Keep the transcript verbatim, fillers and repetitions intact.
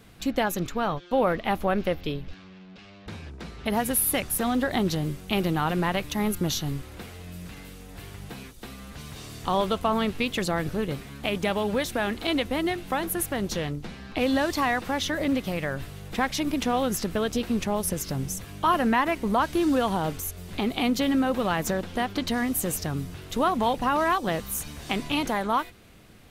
two thousand twelve Ford F one fifty. It has a six-cylinder engine and an automatic transmission. All of the following features are included: a double wishbone independent front suspension, a low tire pressure indicator, traction control and stability control systems, automatic locking wheel hubs, an engine immobilizer theft deterrent system, twelve volt power outlets, an anti-lock